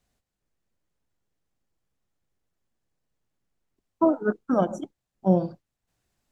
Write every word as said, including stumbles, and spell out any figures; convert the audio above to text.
어, 왜 그러지? 어.